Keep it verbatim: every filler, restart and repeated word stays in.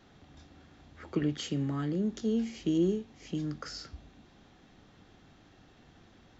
включи маленькие феи винкс